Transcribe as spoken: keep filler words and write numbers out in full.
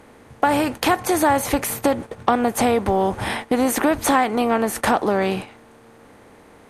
But he kept his eyes fixed on the table, with his grip tightening on his cutlery.